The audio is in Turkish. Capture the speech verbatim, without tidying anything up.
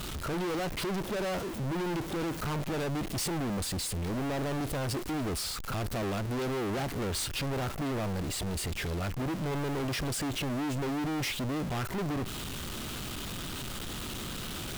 kalıyorlar. Çocuklara bulundukları kamplara bir isim bulması isteniyor. Bunlardan bir tanesi Eagles, Kartallar, diğeri Rattlers, Çıngıraklı Yılanlar ismini seçiyorlar. Grup modlarının oluşması için yüzme, yürüyüş gibi farklı grup